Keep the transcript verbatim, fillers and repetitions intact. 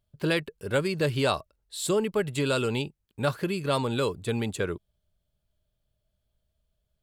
Athlete Ravi Dahiya Sonipat జిల్లాలోని నహ్రీ గ్రామంలో జన్మించారు.